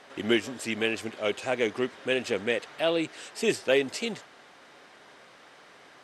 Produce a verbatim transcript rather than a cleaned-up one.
Emergency Management Otago Group Manager Matt Alley says they intend